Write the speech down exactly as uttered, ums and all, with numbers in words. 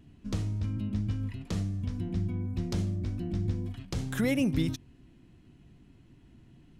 Creating beach